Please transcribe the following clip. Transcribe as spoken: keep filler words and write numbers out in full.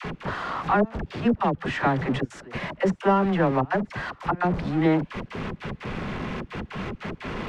Arak hip hop şarkıcısı Eslam Cevat, Arak yine